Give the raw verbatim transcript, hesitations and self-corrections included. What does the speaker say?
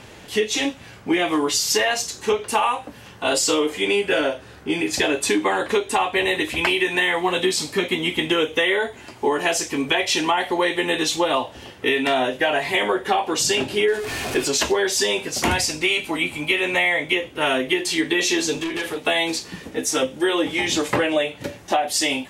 kitchen. We have a recessed cooktop, uh, so if you need to, you need, it's got a two burner cooktop in it. If you need in there, want to do some cooking, you can do it there, or it has a convection microwave in it as well. And uh, got a hammered copper sink here. It's a square sink. It's nice and deep where you can get in there and get uh, get to your dishes and do different things. It's a really user-friendly type sink.